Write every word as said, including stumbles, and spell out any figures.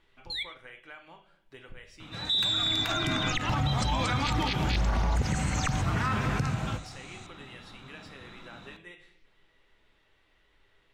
Un poco el reclamo de los vecinos. Seguir con la idiosincrasia de Villa Allende.